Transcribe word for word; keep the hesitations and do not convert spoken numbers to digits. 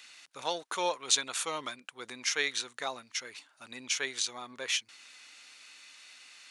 The whole court was in a ferment with intrigues of gallantry and intrigues of ambition.